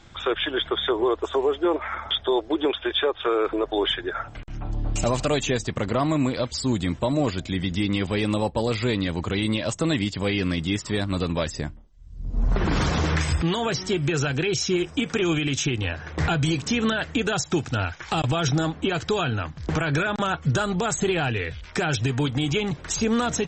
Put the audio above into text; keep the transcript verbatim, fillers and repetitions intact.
Сообщили, что все, город освобожден, что будем встречаться на площади. А во второй части программы мы обсудим, поможет ли введение военного положения в Украине остановить военные действия на Донбассе. Новости без агрессии и преувеличения. Объективно и доступно. О важном и актуальном. Программа «Донбасс Реалии». Каждый будний день в семнадцать